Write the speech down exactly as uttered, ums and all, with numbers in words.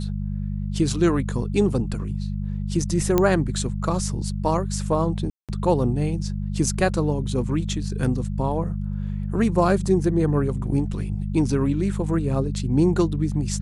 his lyrical inventories, his dithyrambics of castles, parks, fountains, colonnades, his catalogues of riches and of power, revived in the memory of Gwynplaine, in the relief of reality mingled with mystery.